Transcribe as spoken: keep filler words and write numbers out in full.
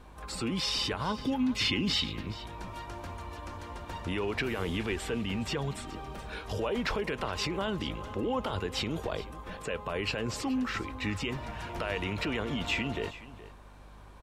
随霞光前行。有这样一位森林骄子，怀揣着大兴安岭博大的情怀，在白山松水之间，带领这样一群人